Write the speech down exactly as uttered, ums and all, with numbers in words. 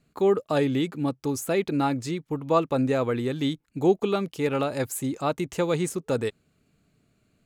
Code I league ಮತ್ತು site Nagjee football ಪಂದ್ಯಾವಳಿಯಲ್ಲಿ Gokulam Kerala F C ಆತಿಥ್ಯ ವಹಿಸುತ್ತದೆ.